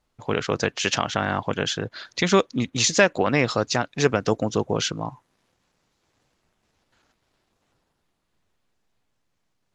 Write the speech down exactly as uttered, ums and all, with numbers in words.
或者说在职场上呀，或者是听说你你是在国内和加日本都工作过是吗？